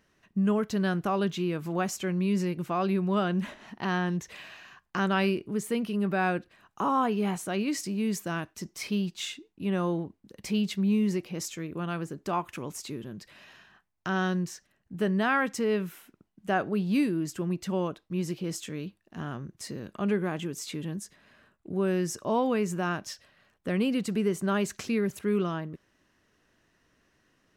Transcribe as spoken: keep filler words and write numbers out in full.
Norton Anthology of Western Music, Volume One, and and I was thinking about, oh yes, I used to use that to teach, you know, teach music history when I was a doctoral student, and the narrative that we used when we taught music history um, to undergraduate students was always that there needed to be this nice clear through line.